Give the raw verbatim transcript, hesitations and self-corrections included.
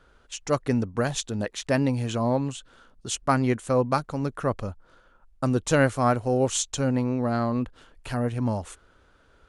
Struck in the breast and extending his arms, the Spaniard fell back on the crupper, and the terrified horse, turning round, carried him off.